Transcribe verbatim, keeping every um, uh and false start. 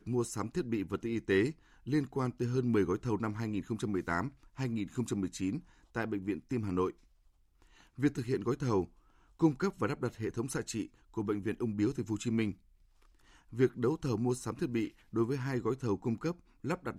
mua sắm thiết bị vật tư y tế liên quan tới hơn mười gói thầu năm hai nghìn không trăm mười tám đến hai nghìn không trăm mười chín tại Bệnh viện Tim Hà Nội. Việc thực hiện gói thầu, cung cấp và lắp đặt hệ thống xạ trị của Bệnh viện Ung bướu Thành phố Hồ Chí Minh. Việc đấu thầu mua sắm thiết bị đối với hai gói thầu cung cấp lắp đặt